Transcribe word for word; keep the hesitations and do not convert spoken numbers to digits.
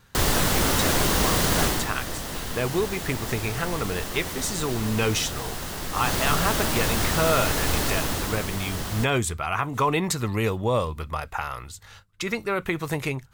tax. There will be people thinking, hang on a minute, if this is all notional, I, I haven't yet incurred any debt that the revenue knows about. I haven't gone into the real world with my pounds. Do you think there are people thinking,